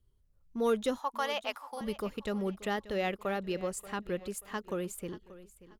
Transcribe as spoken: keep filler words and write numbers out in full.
মৌৰ্যসকলে এক সুবিকশিত মুদ্ৰা তৈয়াৰ কৰা ব্যৱস্থা প্ৰতিষ্ঠা কৰিছিল।